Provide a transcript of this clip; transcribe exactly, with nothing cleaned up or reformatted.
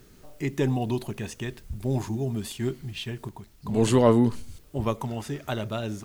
Et tellement d'autres casquettes. Bonjour, monsieur Michel Cocotte. Bonjour à vous. On va commencer à la base.